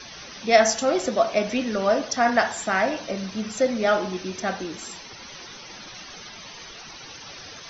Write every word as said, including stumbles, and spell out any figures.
There are stories about Adrin Loi, Tan Lark Sye, and Vincent Liao in the database.